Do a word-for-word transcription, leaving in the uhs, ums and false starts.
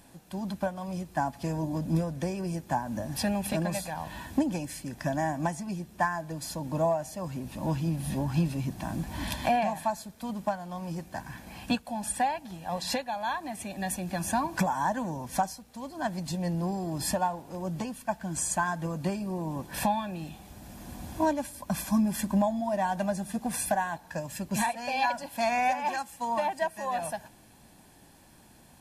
Tudo para não me irritar, porque eu me odeio irritada. Você não fica não... legal? Ninguém fica, né? Mas eu irritada, eu sou grossa, é horrível, horrível, horrível irritada. É. Então eu faço tudo para não me irritar. E consegue? Chega lá nessa, nessa intenção? Claro, faço tudo na vida, diminuo, sei lá, eu odeio ficar cansada, eu odeio... Fome? Olha, a fome eu fico mal-humorada, mas eu fico fraca, eu fico Ai, sem perde, a... Perde, perde a força. Perde a força. Entendeu?